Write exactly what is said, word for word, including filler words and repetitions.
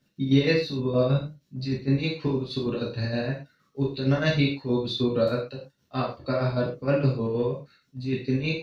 ये सुबह जितनी खूबसूरत है उतना ही खूबसूरत आपका हर पल हो। जितनी